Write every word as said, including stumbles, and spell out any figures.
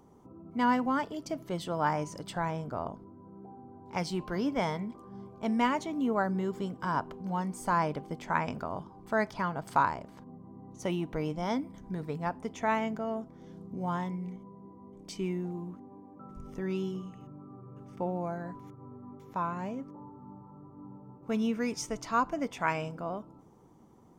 Now I want you to visualize a triangle. As you breathe in, imagine you are moving up one side of the triangle for a count of five. So you breathe in, moving up the triangle, one, two, three, four, five. When you reach the top of the triangle,